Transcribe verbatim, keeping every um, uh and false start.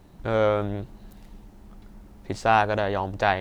เอ่อพิซซ่าก็ได้ยอมใจ